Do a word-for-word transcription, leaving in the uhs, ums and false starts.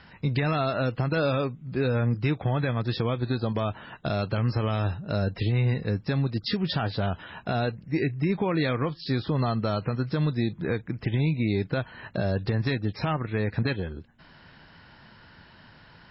Gala Tanda De Kong and to Shawab to Zamba Dharamsala Drin Jamudi Chibuchasha De Kolia Robsi Sunanda Tanda Jamudi Tringi Denze de Chabre Candel.